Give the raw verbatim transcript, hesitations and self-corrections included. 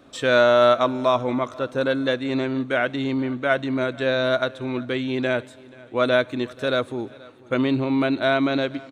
شاء الله ما اقتتل الذين من بعدهم من بعد ما جاءتهم البينات ولكن اختلفوا فمنهم من آمن